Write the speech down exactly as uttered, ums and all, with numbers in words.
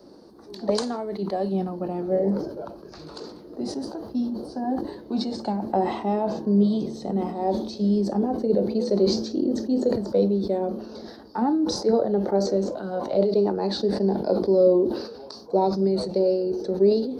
They didn't already dug in or whatever. This is the pizza. We just got a half meat and a half cheese. I'm about to get a piece of this cheese pizza because, baby, y'all, I'm still in the process of editing. I'm actually finna upload Vlogmas Day three